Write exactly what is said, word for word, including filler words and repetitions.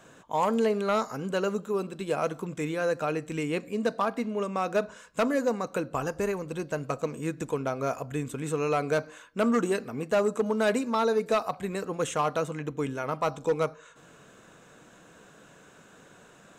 ஆன்லைன்லாம் அந்த அளவுக்கு வந்துட்டு யாருக்கும் தெரியாத காலத்திலேயே இந்த பாட்டின் மூலமாக தமிழக மக்கள் பல பேரை வந்துட்டு தன் பக்கம் ஈர்த்து கொண்டாங்க அப்படின்னு சொல்லி சொல்லலாங்க. நம்மளுடைய நமிதாவுக்கு முன்னாடி மாளவிகா அப்படின்னு ரொம்ப ஷார்ட்டாக சொல்லிட்டு போயிடலான்னா பார்த்துக்கோங்க.